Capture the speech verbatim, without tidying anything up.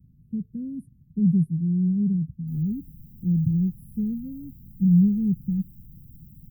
hit those, they just light up white or bright silver and really attract